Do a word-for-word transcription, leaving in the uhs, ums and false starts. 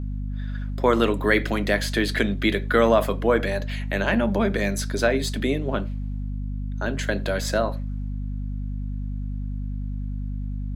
Poor little Great Poindexters couldn't beat a girl off a boy band, and I know boy bands because I used to be in one. I'm Trent Darcell.